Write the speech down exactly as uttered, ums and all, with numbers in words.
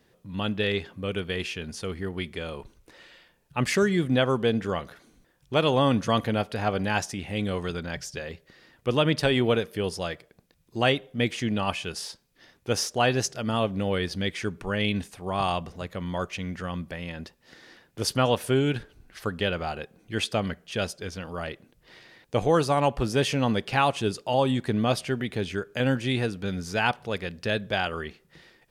Monday motivation. So here we go. I'm sure you've never been drunk, let alone drunk enough to have a nasty hangover the next day. But let me tell you what it feels like. Light makes you nauseous. The slightest amount of noise makes your brain throb like a marching drum band. The smell of food, forget about it. Your stomach just isn't right. The horizontal position on the couch is all you can muster because your energy has been zapped like a dead battery.